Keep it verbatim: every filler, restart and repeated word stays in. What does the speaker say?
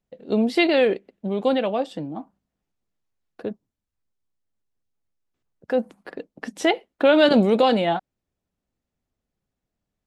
음식을 물건이라고 할 수 있나? 그, 그, 그, 그치? 그러면은 물건이야.